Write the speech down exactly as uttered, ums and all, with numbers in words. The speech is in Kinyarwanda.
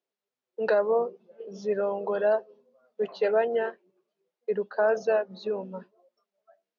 ngabo zirongora rukebanya i rukaza-byuma